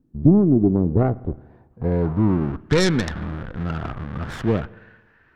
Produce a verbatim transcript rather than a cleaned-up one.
dono do mandato é, do Temer na, na sua